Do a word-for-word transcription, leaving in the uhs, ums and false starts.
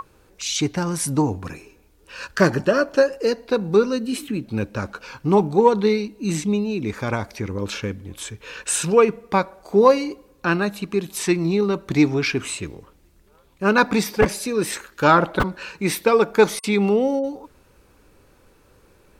считалась доброй. Когда-то это было действительно так, но годы изменили характер волшебницы. Свой покой она теперь ценила превыше всего. Она пристрастилась к картам и стала ко всему